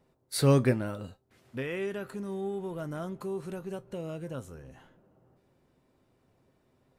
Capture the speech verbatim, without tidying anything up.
そうかな。米楽の応募が難攻不落だったわけだぜ。